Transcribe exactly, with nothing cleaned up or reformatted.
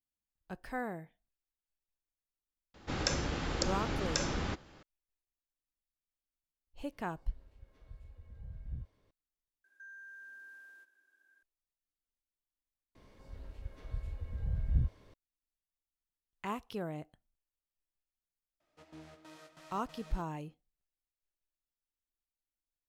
occur, broccoli, hiccup, accurate, occupy,